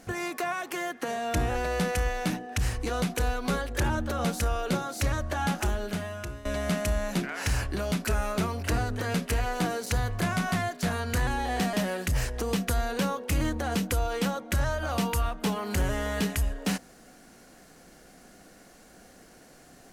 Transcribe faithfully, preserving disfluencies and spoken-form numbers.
Rica que te ves, yo te maltrato solo si estás al revés. Lo cabrón que te quede se trae Chanel. Tú te lo quitas todo, yo te lo voy a poner.